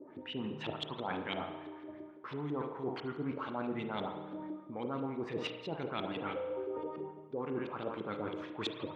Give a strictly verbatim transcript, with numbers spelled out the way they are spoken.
빈 잡초가 아니라 부옇고 붉은 밤하늘이나 머나먼 곳의 십자가가 아니라 너를 바라보다가 죽고 싶었다.